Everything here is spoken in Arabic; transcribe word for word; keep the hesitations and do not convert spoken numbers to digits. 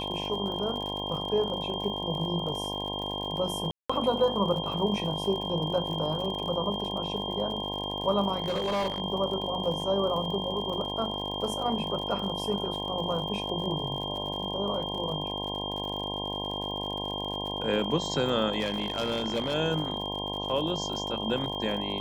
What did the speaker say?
الشغل ده تغطية على شركة موبينيل بس بس بصراحة مش عارف ليه ما برتاحلهمش نفسيا كده لله في الله. يعني يمكن ما اتعاملتش مع الشركة جامد ولا مع الجراء ولا اعرف الدولار بتاعتهم عاملة ازاي ولا عندهم عروض ولا لا، بس انا مش برتاح نفسيا كده سبحان الله، مفيش قبول. يعني انت ايه رأيك في اورنج؟ آه، بص انا يعني انا زمان خالص استخدمت يعني